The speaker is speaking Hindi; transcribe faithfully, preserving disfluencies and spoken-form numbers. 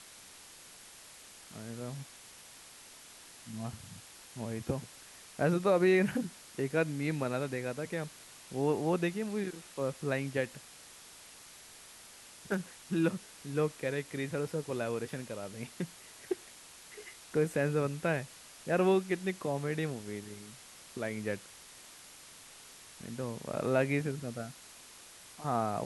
वही तो। वाह, वही तो। ऐसे तो अभी ना एक आध मीम बना था, देखा था क्या? वो वो देखिए मूवी, फ्लाइंग जेट। लो, लोग कह रहे क्रिस और उसका कोलैबोरेशन करा देंगे। कोई सेंस बनता है? यार वो कितनी कॉमेडी मूवी थी, फ्लाइंग जेट। नहीं तो अलग ही सिस्टम था। हाँ।